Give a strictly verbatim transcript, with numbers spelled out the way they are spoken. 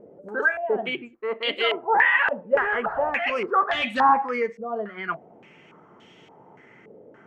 Rat. It's a rat. Yeah, exactly. Exactly. It's not an animal.